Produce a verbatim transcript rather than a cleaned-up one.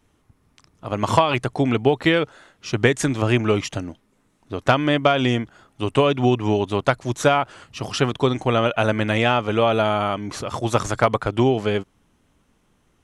אבל מחר היא תקום לבוקר שבעצם דברים לא השתנו. זה אותם בעלים, זה אותו אד וודוורד, זה אותה קבוצה שחושבת קודם כל על המניה ולא על אחוז החזקה בכדור, ו...